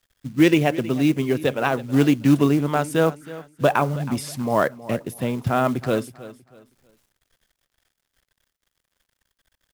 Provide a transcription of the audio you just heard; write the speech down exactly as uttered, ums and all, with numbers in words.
You really have to believe in yourself, and I really do believe in myself, but I want to be smart at the same time, because